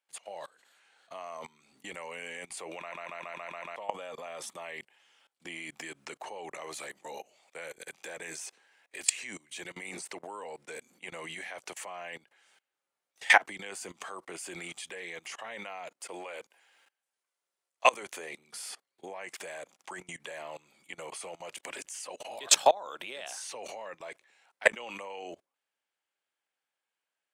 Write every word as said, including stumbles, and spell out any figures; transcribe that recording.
It's hard. Um, you know, and, and so when I, I, I, I saw that last night, the, the, the quote, I was like, bro, that, that is, it's huge. And it means the world that, you know, you have to find happiness and purpose in each day and try not to let other things like that bring you down, you know, so much. But it's so hard. It's hard, yeah. It's so hard. Like, I don't know.